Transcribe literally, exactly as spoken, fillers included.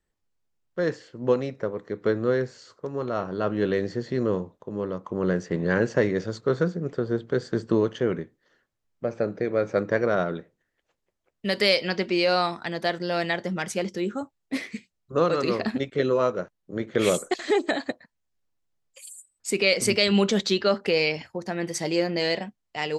Pues bonita, porque pues no es como la, la violencia, sino como la, como la enseñanza y esas cosas. Entonces, pues estuvo chévere, bastante, bastante agradable. ¿No te, no te pidió anotarlo en artes marciales tu hijo No, o no, tu no, hija? ni que lo haga, ni que lo haga. Sí que, sé que hay muchos chicos que justamente salieron de ver